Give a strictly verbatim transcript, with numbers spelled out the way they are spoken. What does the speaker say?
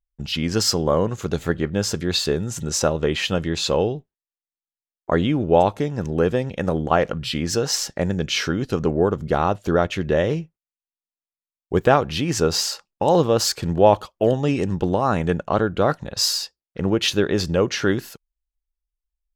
Jesus alone for the forgiveness of your sins and the salvation of your soul? Are you walking and living in the light of Jesus and in the truth of the Word of God throughout your day? Without Jesus, all of us can walk only in blind and utter darkness, in which there is no truth